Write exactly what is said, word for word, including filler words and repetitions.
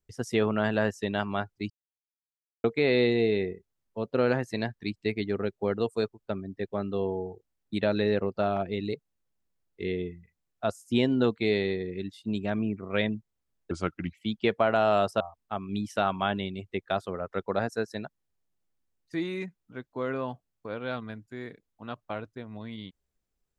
Esa sí es una de las escenas más tristes. Creo que otra de las escenas tristes que yo recuerdo fue justamente cuando Kira le derrota a L, eh, haciendo que el Shinigami Ren se sacrifique para sa- a Misa Amane en este caso, ¿verdad? ¿Recuerdas esa escena? Sí, recuerdo, fue realmente una parte muy